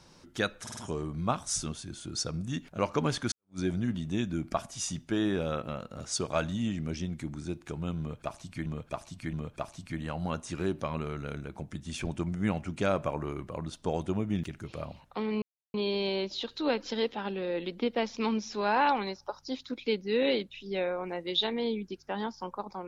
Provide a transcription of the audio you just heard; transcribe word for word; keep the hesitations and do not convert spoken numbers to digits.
quatre mars, c'est ce samedi. Alors comment est-ce que ça vous est venu l'idée de participer à, à, à ce rallye? J'imagine que vous êtes quand même particulièrement, particulièrement, particulièrement attiré par le, la, la compétition automobile, en tout cas par le, par le sport automobile quelque part. On est surtout attiré par le, le dépassement de soi. On est sportifs toutes les deux et puis euh, on n'avait jamais eu d'expérience encore dans le